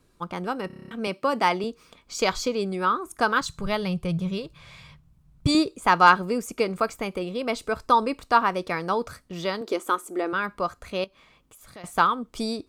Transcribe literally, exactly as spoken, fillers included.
Mon Canva ne me permet pas d'aller chercher les nuances, comment je pourrais l'intégrer. Puis, ça va arriver aussi qu'une fois que c'est intégré, bien, je peux retomber plus tard avec un autre jeune qui a sensiblement un portrait qui se ressemble, puis